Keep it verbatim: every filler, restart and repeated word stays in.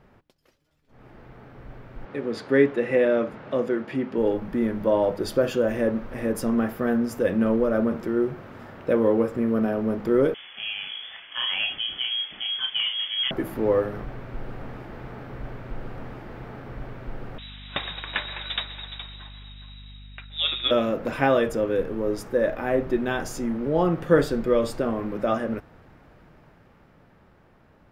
It was great to have other people be involved, especially I had had some of my friends that know what I went through, that were with me when I went through it. Before uh, the highlights of it was that I did not see one person throw a stone without having